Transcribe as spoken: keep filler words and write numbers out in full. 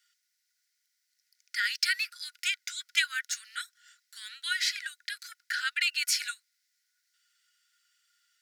Titanic অবধি ডুব দেওয়ার জন্য কম বয়সী লোকটা খুব ঘাবড়ে গেছিল।